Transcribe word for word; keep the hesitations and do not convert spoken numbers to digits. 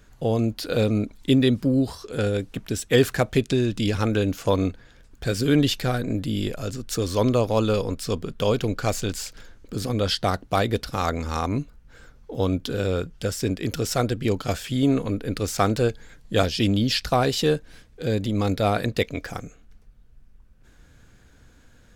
Und ähm, in dem Buch äh, gibt es elf Kapitel, die handeln von Persönlichkeiten, die also zur Sonderrolle und zur Bedeutung Kassels besonders stark beigetragen haben. Und äh, das sind interessante Biografien und interessante ja, Geniestreiche, äh, die man da entdecken kann.